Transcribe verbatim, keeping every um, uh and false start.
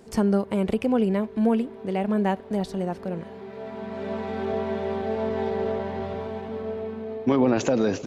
escuchando a Enrique Molina, Molly, de la Hermandad de la Soledad Coronada. Muy buenas tardes.